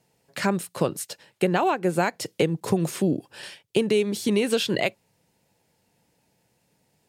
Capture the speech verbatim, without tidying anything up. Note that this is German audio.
Kampfkunst, genauer gesagt im Kung Fu. In dem chinesischen Eck